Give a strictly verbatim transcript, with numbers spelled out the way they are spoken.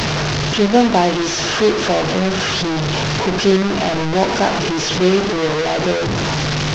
Driven by his food for both he cooking and walked up his way to a ladder.